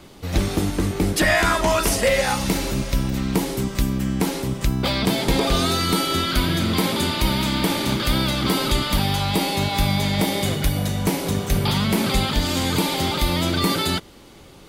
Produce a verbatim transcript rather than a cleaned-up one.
Der muss her.